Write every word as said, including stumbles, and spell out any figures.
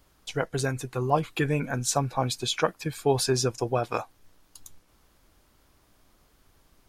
It represented the life-giving and sometimes destructive forces of the weather.